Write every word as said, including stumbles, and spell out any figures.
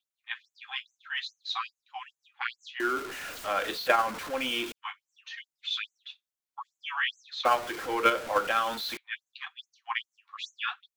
if you increase the size of the code you have here, uh, it's down twenty-eight point two percent. Rates in South Dakota are down significantly, twenty-two percent.